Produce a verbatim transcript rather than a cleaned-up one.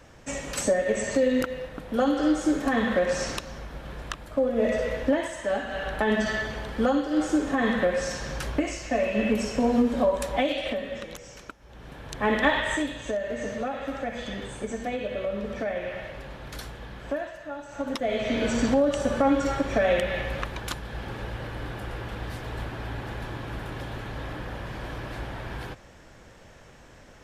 Service to London St Pancras, calling at Leicester and London St Pancras. This train is formed of eight coaches. An at-seat service of light refreshments is available on the train. First-class accommodation is towards the front of the train.